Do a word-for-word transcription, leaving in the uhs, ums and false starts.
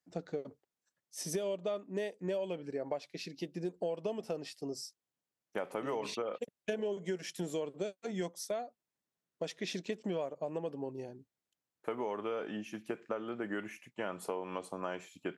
takım. Size oradan ne ne olabilir yani? Başka şirket dedin, orada mı tanıştınız? Ya tabii yani orada. Şirketle mi görüştünüz orada, yoksa başka şirket mi var? Anlamadım onu yani. Tabii orada iyi şirketlerle de görüştük yani, savunma sanayi şirketleri.